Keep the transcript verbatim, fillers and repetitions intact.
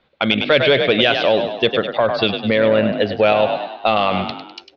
I mean, Frederick, but yes, all different parts of Maryland as well. Um,